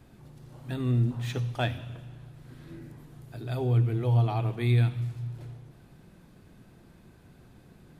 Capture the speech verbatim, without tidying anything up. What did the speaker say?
من شقين. الأول باللغة العربية